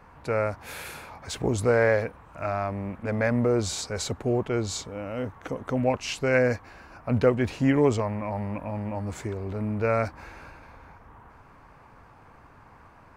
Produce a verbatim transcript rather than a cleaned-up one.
Uh, I suppose their, um, their members, their supporters uh, can watch their undoubted heroes on, on, on, on the field. And uh,